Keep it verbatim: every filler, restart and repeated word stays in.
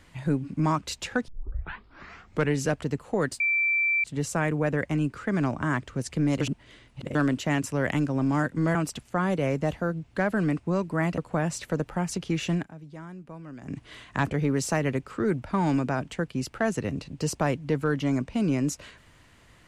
who mocked Turkey, but it is up to the courts to decide whether any criminal act was committed. German Chancellor Angela Merkel announced Friday that her government will grant a request for the prosecution of Jan Böhmermann after he recited a crude poem about Turkey's president, despite diverging opinions